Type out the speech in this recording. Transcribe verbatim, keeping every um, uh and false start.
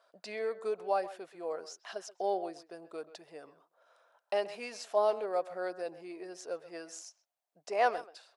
dear good wife of yours has always been good to him, and he's fonder of her than he is of his. Damn it!